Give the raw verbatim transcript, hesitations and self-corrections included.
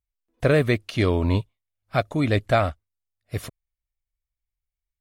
Tre vecchioni a cui l'età e